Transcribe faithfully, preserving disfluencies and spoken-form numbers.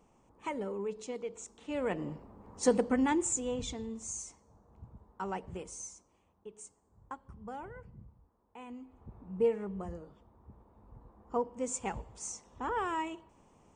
Hello, Richard. It's Kiran. So the pronunciations are like this. It's Akbar and Birbal. Hope this helps. Bye.